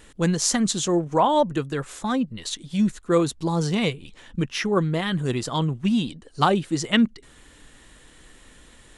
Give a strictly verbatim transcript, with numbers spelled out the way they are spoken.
When the senses are robbed of their fineness, youth grows blasé, mature manhood is ennuyed, life is empty.